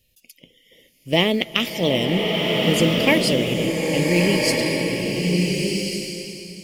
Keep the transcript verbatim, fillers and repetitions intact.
Van Achelen was incarcerated and released.